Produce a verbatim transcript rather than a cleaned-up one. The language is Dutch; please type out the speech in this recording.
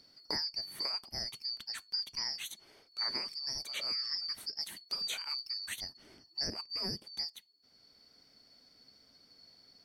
Door de vaakwoord in als podcast, daar wil je net als aanleiding voor advertentieinkomsten, maar wat nooit dat